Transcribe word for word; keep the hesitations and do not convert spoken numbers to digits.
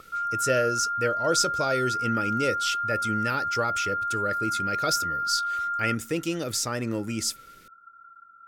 It says, there are suppliers in my niche that do not dropship directly to my customers. I am thinking of signing a lease